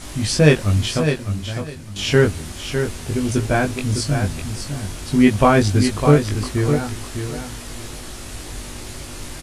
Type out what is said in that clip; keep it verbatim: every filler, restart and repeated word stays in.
You said undoubtedly, surely, surely, that it was a bad concern. So we advised this clerk to clear out.